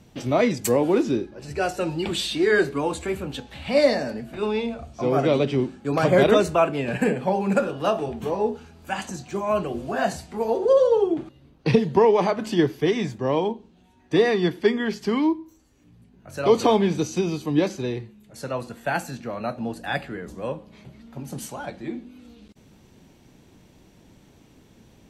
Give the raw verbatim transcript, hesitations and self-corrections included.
It's nice, bro. What is it? I just got some new shears, bro. Straight from Japan. You feel me? So we gotta let you. Yo, my haircut's about to be a whole nother level, bro. Fastest draw in the West, bro. Woo! Hey, bro, what happened to your face, bro? Damn, your fingers too? I said Don't I tell the, me it's the scissors from yesterday. I said I was the fastest draw, not the most accurate, bro. Come with some slack, dude.